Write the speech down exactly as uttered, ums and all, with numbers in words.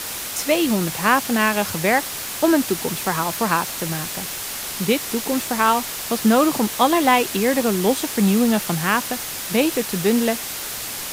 tweehonderd Havenaren gewerkt om een toekomstverhaal voor Haven te maken. Dit toekomstverhaal was nodig om allerlei eerdere losse vernieuwingen van Haven beter te bundelen